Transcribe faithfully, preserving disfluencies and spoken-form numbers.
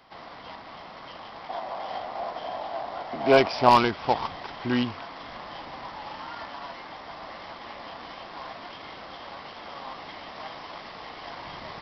Direction les fortes pluies.